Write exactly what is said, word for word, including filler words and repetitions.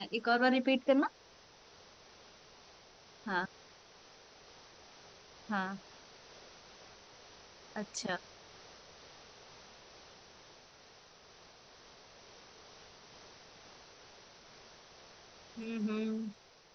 एक और बार रिपीट करना। हाँ। हाँ। अच्छा। हम्म हम्म।